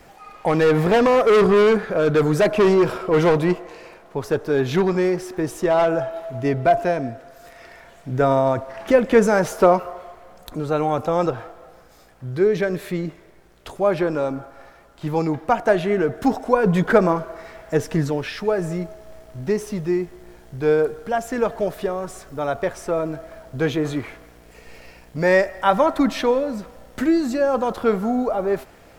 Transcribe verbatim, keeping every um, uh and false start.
On est vraiment heureux de vous accueillir aujourd'hui pour cette journée spéciale des baptêmes. Dans quelques instants, nous allons entendre deux jeunes filles, trois jeunes hommes qui vont nous partager le pourquoi du comment est-ce qu'ils ont choisi, décidé de placer leur confiance dans la personne de Jésus. Mais avant toute chose, plusieurs d'entre vous avaient